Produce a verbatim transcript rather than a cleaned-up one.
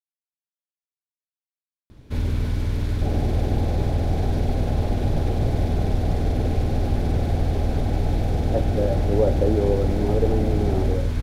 Guarda, io non avrei mai nominato.